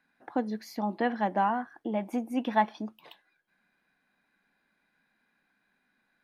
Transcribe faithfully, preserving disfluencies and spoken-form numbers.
Production d'œuvres d'art, la didigraphie.